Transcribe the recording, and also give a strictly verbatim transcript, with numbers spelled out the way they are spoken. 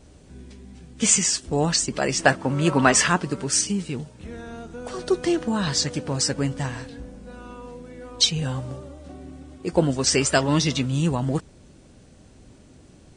Que se esforce para estar comigo o mais rápido possível. Quanto tempo acha que possa aguentar? Te amo. E como você está longe de mim, o amor